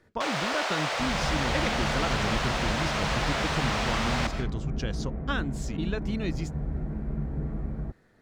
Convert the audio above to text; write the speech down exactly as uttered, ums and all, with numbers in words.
Poi dura tantissimo ed è questa la ragione per cui gli spot tutto sommato hanno un discreto successo. Anzi, il latino esiste